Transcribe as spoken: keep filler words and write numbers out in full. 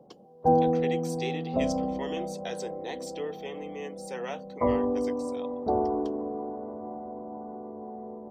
A critic stated his performance as a next-door family man, Sarath Kumar, has excelled.